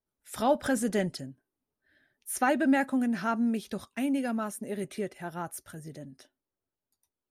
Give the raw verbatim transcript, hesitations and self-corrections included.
Frau Präsidentin! Zwei Bemerkungen haben mich doch einigermaßen irritiert, Herr Ratspräsident.